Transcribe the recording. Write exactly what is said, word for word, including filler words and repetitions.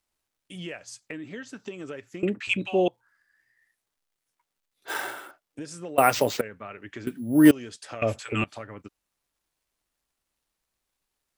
Yes. And here's the thing is I think people, this is the last I'll say about it because it really is tough to not talk about this.